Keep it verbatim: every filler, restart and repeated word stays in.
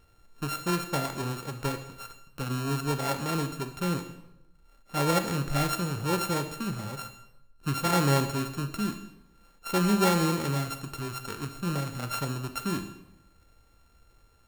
His first thought was of Betsy, but he was without money to obtain it. However, in passing a hotel tea house, he saw a man tasting tea, so he went in and asked the taster if he might have some of the tea.